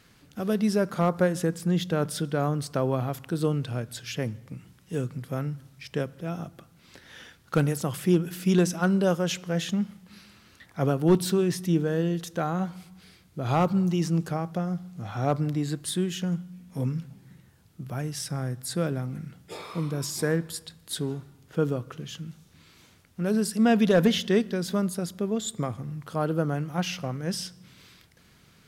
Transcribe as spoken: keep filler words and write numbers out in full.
Aber dieser Körper ist jetzt nicht dazu da, uns dauerhaft Gesundheit zu schenken. Irgendwann stirbt er ab. Wir können jetzt noch viel, vieles andere sprechen, aber wozu ist die Welt da? Wir haben diesen Körper, wir haben diese Psyche, um Weisheit zu erlangen, um das Selbst zu verwirklichen. Und das ist immer wieder wichtig, dass wir uns das bewusst machen. Gerade wenn man im Ashram ist,